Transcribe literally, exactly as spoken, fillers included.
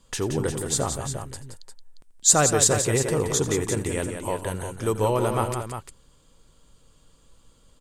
Förtroendet för samhället. Cybersäkerhet har också blivit en del av den globala makten.